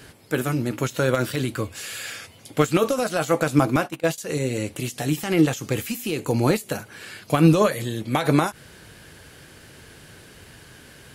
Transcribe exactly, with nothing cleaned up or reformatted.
Perdón, me he puesto evangélico. Pues no todas las rocas magmáticas eh, cristalizan en la superficie como esta, cuando el magma